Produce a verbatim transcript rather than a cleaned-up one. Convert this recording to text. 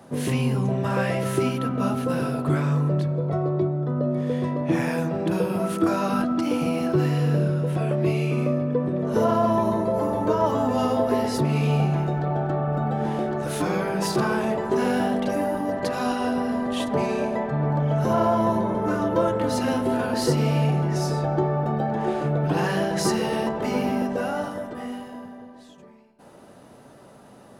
Feel my feet above the ground. Hand of God, deliver me. Oh, woe, woe is me. The first time that you touched me. Oh, will wonders ever cease? Blessed be the mystery.